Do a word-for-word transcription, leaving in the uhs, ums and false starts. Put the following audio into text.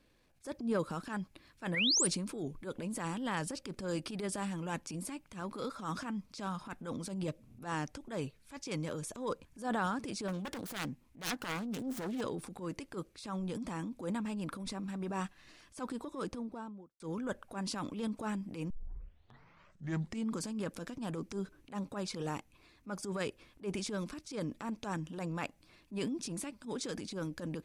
Rất nhiều khó khăn, phản ứng của chính phủ được đánh giá là rất kịp thời khi đưa ra hàng loạt chính sách tháo gỡ khó khăn cho hoạt động doanh nghiệp và thúc đẩy phát triển nhà ở xã hội. Do đó, thị trường bất động sản đã có những dấu hiệu phục hồi tích cực trong những tháng cuối năm hai nghìn không trăm hai mươi ba, sau khi Quốc hội thông qua một số luật quan trọng liên quan đến niềm tin của doanh nghiệp và các nhà đầu tư đang quay trở lại. Mặc dù vậy, để thị trường phát triển an toàn, lành mạnh, những chính sách hỗ trợ thị trường cần được